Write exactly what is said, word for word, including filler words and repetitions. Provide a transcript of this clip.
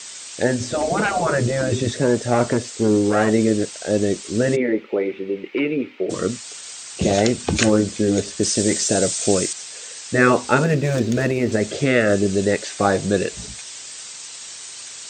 And so what I want to do is just kind of talk us through writing an, a linear equation in any form, okay, going through a specific set of points. Now, I'm going to do as many as I can in the next five minutes.